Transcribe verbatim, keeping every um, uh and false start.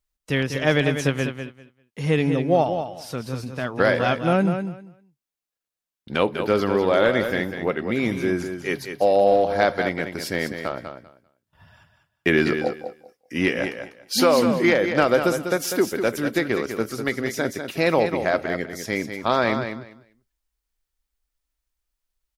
there's, there's evidence, evidence of it, of it hitting, hitting the wall. wall. So doesn't that rule right. out none? none? Nope, nope, it doesn't, it doesn't rule out anything. anything. What it what means is it's, it's all happening at the same time. time. It is, it is all, yeah. yeah. So, so yeah, yeah, no, that no, doesn't. That's, that's stupid. stupid. That's ridiculous. That doesn't make any sense. It can't all be happening at the same time.